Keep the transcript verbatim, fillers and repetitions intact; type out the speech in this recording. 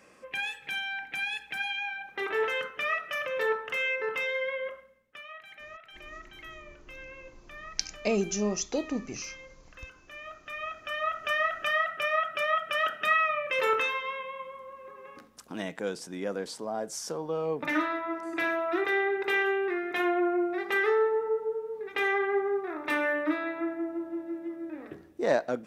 Эй, Джо, что тупишь? And then it goes to the other slide solo. Yeah, a